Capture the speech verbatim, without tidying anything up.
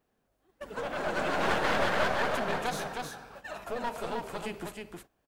just, just, turn off the whole project.